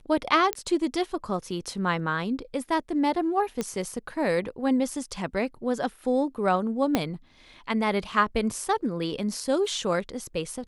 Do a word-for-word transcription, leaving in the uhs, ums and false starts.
What adds to the difficulty to my mind is that the metamorphosis occurred when Missus Tebrick was a full-grown woman, and that it happened suddenly in so short a space of